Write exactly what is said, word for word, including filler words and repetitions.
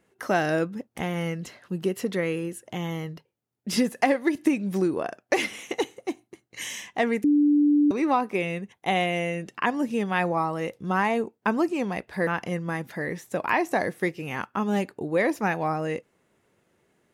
club and we get to Dre's and just everything blew up. Everything. We walk in and I'm looking at my wallet. My I'm looking at my purse, not in my purse. So I start freaking out. I'm like, where's my wallet?